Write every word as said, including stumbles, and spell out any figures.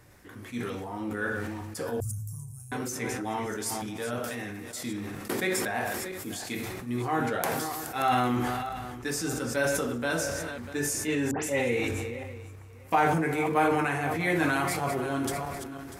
computer longer to open programs, takes longer to speed up, and to fix that, you just get new hard drives. Um, this is the best of the best. This is a five hundred gigabyte one I have here, and then I also have a one